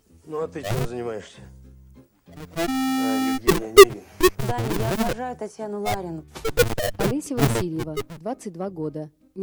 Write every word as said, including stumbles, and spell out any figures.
Ну, а ты чем занимаешься? А, Евгений Онегин. Даня, я обожаю Татьяну Ларину. Олеся Васильева, двадцать два года.